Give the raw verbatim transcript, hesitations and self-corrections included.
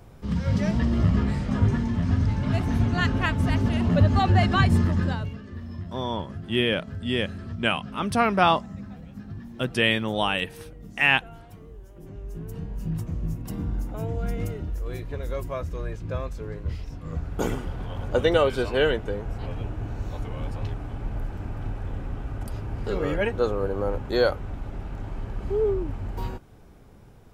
This is a Black Cab session with the Bombay Bicycle Club. Oh, yeah, yeah. No, I'm talking about a day in the life at... Oh, wait. We're going to go past all these dance arenas. I think I was just hearing things. Are you ready? Doesn't really matter. Yeah. Woo.